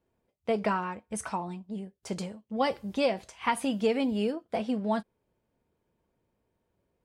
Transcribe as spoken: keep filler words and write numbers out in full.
that God is calling you to do? What gift has He given you that He wants